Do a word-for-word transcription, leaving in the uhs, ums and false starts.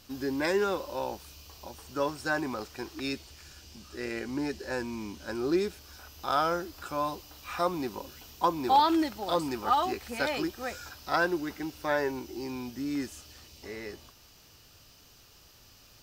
the neither of, of those animals can eat uh, meat and, and leaf are called omnivores. Omnivores. Omnivores. Omnivores. Okay, yeah, exactly. Great. And we can find in these uh,